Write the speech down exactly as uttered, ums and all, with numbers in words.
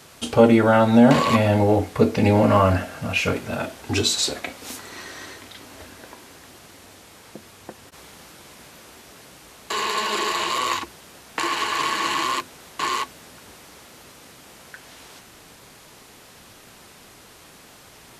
putty around there, and we'll put the new one on. I'll show you that in just a second.